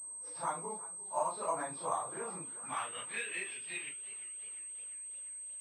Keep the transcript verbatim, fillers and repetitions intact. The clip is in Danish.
tango også om ansvaret. Det er sådan meget, det er det.